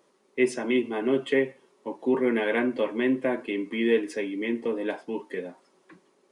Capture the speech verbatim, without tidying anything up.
Esa misma noche, ocurre una gran tormenta que impide el seguimiento de las búsquedas.